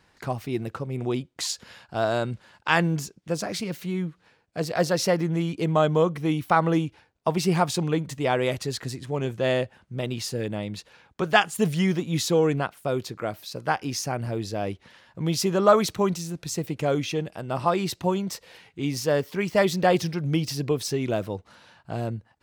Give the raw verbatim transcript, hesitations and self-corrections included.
coffee in the coming weeks. Um, and there's actually a few, as as I said in the in my mug, the family obviously have some link to the Arrietas because it's one of their many surnames. But that's the view that you saw in that photograph. So that is San Jose. And we see the lowest point is the Pacific Ocean, and the highest point is uh, three thousand eight hundred metres above sea level. Um,